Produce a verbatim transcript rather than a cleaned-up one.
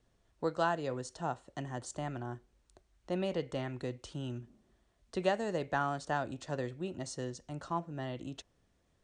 where Gladio was tough and had stamina. They made a damn good team. Together they balanced out each other's weaknesses and complemented each other.